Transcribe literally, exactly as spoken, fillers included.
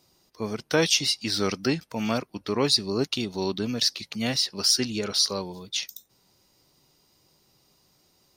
Повертаючись із Орди, помер у дорозі великий володимирський князь Василь Ярославович.